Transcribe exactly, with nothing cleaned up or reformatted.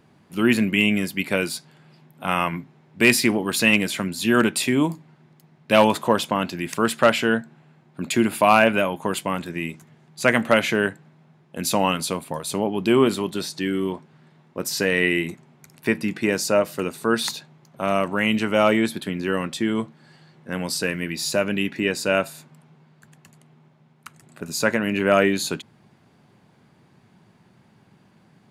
The reason being is because um, basically what we're saying is from zero to two, that will correspond to the first pressure. From two to five, that will correspond to the second pressure, and so on and so forth. So what we'll do is we'll just do, let's say, fifty P S F for the first uh, range of values between zero and two, and then we'll say maybe seventy P S F for the second range of values. So